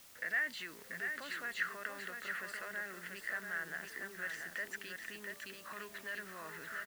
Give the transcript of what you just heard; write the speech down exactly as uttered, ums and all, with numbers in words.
Radził, by posłać chorą do profesora Ludwika Manna z Uniwersyteckiej Kliniki Chorób Nerwowych.